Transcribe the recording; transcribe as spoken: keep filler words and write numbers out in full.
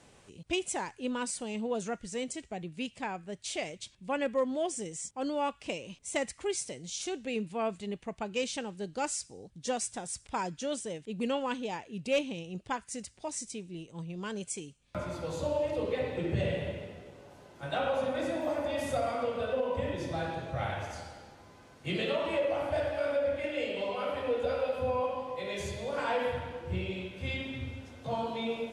Peter Imaswain, who was represented by the vicar of the church, Venerable Moses Onuoke, said Christians should be involved in the propagation of the gospel, just as Pa Joseph Igbinowahia Idehe impacted positively on humanity. It is for somebody to get prepared, and that was the reason why this servant of the Lord gave his life to Christ. He may not be a perfect man at the beginning, but one thing we thank God for in his life, he keep coming